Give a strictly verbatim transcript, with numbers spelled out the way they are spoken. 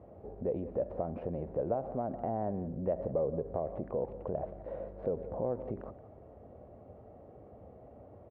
the if that function is the last one, and that's about the particle class. So particle